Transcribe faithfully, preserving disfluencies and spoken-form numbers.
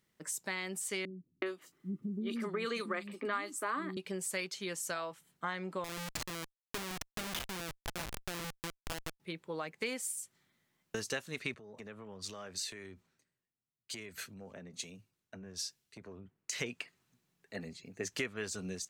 expansive. You can really recognize that. You can say to yourself, I'm going to people like this. There's definitely people in everyone's lives who give more energy, and there's people who take energy. There's givers and there's